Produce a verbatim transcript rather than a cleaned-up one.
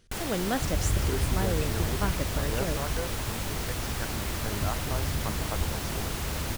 Someone must have slipped a smiley into the pocket for a joke.